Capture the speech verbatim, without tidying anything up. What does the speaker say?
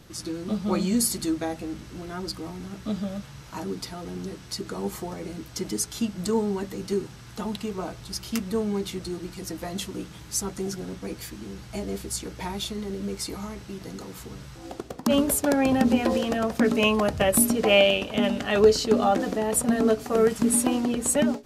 do mm-hmm. or used to do back in when I was growing up. Mm-hmm. I would tell them that to go for it and to just keep doing what they do. Don't give up. Just keep doing what you do, because eventually something's going to break for you. And if it's your passion and it makes your heart beat, then go for it. Thanks, Marina Bambino, for being with us today, and I wish you all the best, and I look forward to seeing you soon.